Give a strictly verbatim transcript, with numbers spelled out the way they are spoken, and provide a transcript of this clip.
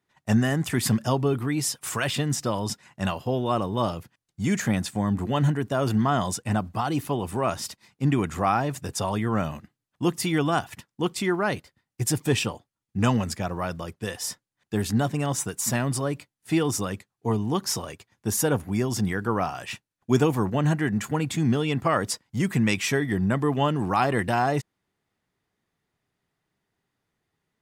And then through some elbow grease, fresh installs, and a whole lot of love, you transformed one hundred thousand miles and a body full of rust into a drive that's all your own. Look to your left. Look to your right. It's official. No one's got a ride like this. There's nothing else that sounds like, feels like, or looks like the set of wheels in your garage. With over one hundred twenty-two million parts, you can make sure your number one ride or die